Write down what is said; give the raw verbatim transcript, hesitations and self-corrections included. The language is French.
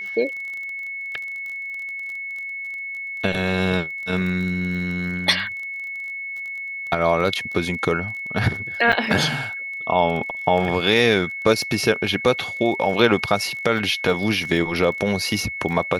Euh, hum, Alors là, tu me poses une colle. Ah, ok. En, en vrai, euh, pas spécial. J'ai pas trop. En vrai, le principal, je t'avoue, je vais au Japon aussi, c'est pour ma, pa-